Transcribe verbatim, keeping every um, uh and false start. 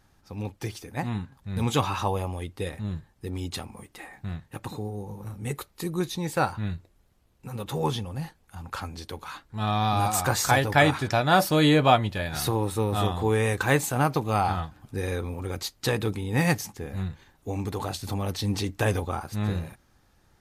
そう持ってきてね、うんうん、でもちろん母親もいて、うん、でみーちゃんもいて、うん、やっぱこうめくっていくうちにさ、うん、なんだ当時のねあの感じとか、まあ、懐かしさとか書いてたなそういえばみたいな、そうそうそう、うん、こういう絵描いてたなとか、うん、で俺がちっちゃい時にねつって、うん、おんぶとかして友達ん家行ったりとかつって、うん、